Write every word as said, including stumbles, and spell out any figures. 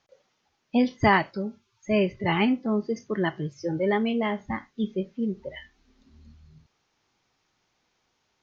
El sato se extrae entonces por la presión de la melaza y se filtra.